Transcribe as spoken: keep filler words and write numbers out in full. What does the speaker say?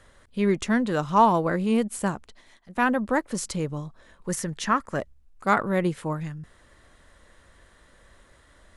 He returned to the hall where he had supped, and found a breakfast table with some chocolate got ready for him.